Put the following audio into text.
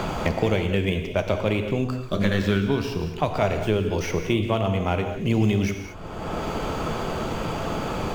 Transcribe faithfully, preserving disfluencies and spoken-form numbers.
Egy korai növényt betakarítunk. Akár egy zöld borsó? Akár egy zöld borsót, így van, ami már június